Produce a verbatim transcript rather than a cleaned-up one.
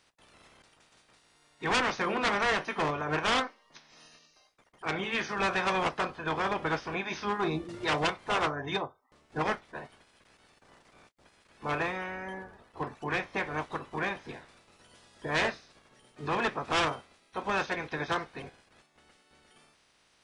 Y bueno, segunda medalla, chicos, la verdad, a mí Irisur lo ha dejado bastante tocado, pero es un Irisur y, y aguanta la de Dios, de golpe. Vale, corpulencia, que no es corpulencia, que es doble patada. Esto puede ser interesante.